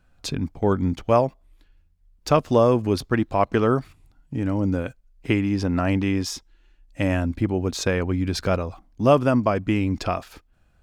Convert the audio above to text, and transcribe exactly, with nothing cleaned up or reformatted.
important? Well, Tough Love was pretty popular, you know, in the eighties and nineties. And people would say, well, you just got to love them by being tough.